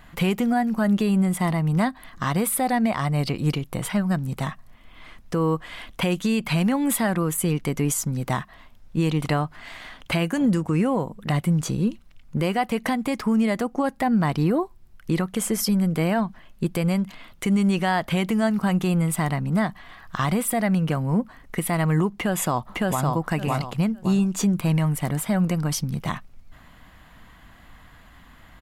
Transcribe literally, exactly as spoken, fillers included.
대등한 관계에 있는 사람이나 아랫사람의 아내를 이를 때 사용합니다. 또 댁이 대명사로 쓰일 때도 있습니다. 예를 들어 댁은 누구요? 라든지 내가 댁한테 돈이라도 꾸었단 말이요? 이렇게 쓸 수 있는데요. 이때는 듣는 이가 대등한 관계에 있는 사람이나 아랫사람인 경우 그 사람을 높여서, 펴서 완곡하게 가리키는 이인칭 대명사로 사용된 것입니다.